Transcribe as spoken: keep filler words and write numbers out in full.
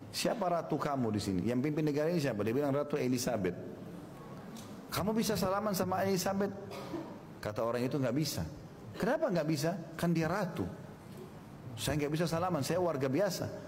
siapa ratu kamu di sini? Yang pimpin negara ini siapa? Dia bilang Ratu Elizabeth. Kamu bisa salaman sama Elizabeth? Kata orang itu nggak bisa. Kenapa nggak bisa? Kan dia ratu. Saya nggak bisa salaman, saya warga biasa.